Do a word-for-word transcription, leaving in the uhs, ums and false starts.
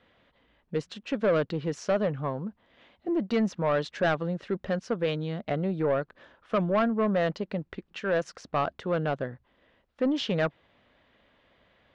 Mister Travilla to his southern home, and the Dinsmores traveling through Pennsylvania and New York from one romantic and picturesque spot to another, finishing up